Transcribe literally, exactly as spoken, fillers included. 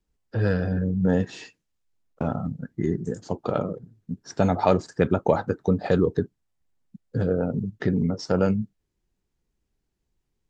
آه ماشي. آه إيه، أفكر. استنى بحاول أفتكر لك واحدة تكون حلوة كده. آه ممكن مثلا.